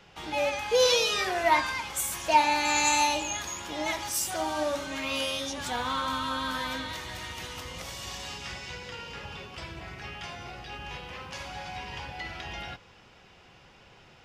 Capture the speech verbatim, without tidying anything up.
The pirates stay, let the storm rage on.